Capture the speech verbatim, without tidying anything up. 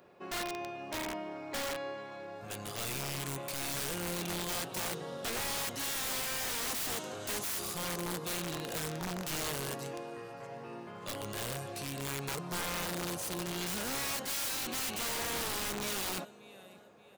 من غيرك يا لغة الضاد تفخر بالأمجاد أغناك المبعوث الهادي بجوامع